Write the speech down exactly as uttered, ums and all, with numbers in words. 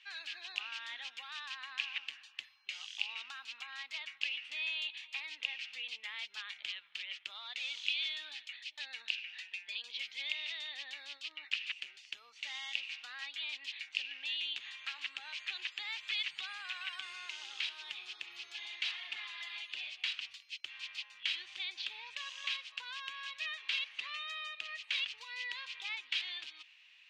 Quite a while. You're on my mind every day and every night. My every thought is you. Uh, the things you do seem so satisfying to me. I must confess it, boy. I like it. You send chills up my spine every time I take one look at you.